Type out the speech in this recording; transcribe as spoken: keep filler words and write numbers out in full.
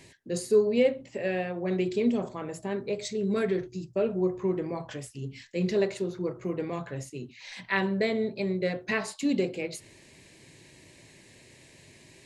The Soviets, uh, when they came to Afghanistan, actually murdered people who were pro-democracy, the intellectuals who were pro-democracy. And then in the past two decades,